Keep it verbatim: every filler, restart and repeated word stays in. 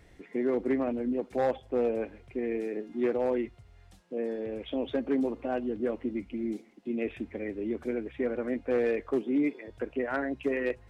Scrivevo prima nel mio post che gli eroi eh, sono sempre immortali agli occhi di chi in essi crede. Io credo che sia veramente così, perché anche